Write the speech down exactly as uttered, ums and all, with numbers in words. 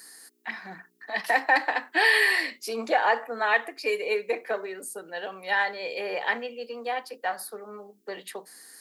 Çünkü aklın artık şeyde, evde kalıyor sanırım. Yani, eee, annelerin gerçekten sorumlulukları çok